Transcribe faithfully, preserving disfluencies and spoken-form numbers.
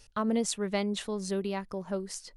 Ominous, revengeful, zodiacal host.